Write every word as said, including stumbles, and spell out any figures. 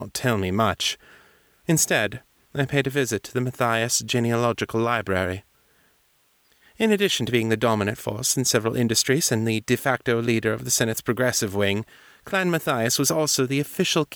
not tell me much. Instead, I paid a visit to the Matthias Genealogical Library. In addition to being the dominant force in several industries and the de facto leader of the Senate's progressive wing, Clan Matthias was also the official